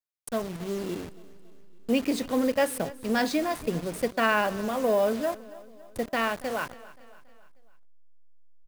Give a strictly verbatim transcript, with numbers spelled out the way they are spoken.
de links de comunicação. Imagina assim, você está numa loja, você está, sei lá,